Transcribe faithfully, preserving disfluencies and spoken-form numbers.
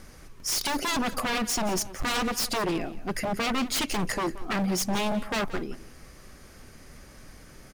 Stuckey records in his private studio, a converted chicken coop on his main property.